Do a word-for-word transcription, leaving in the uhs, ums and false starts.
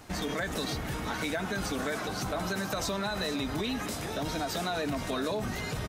Sus retos, agiganten sus retos. Estamos en esta zona de Lihui, estamos en la zona de Nopoló.